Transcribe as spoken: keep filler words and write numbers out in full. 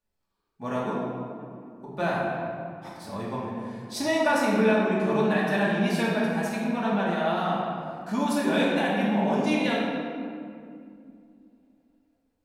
뭐라고? 오빠, 진짜 어이가 없네. 신혼 가서 입으려고 우리 결혼 날짜랑 이니셜까지 다 새긴 거란 말이야. 그 옷을 여행 다니면 언제 입냐고.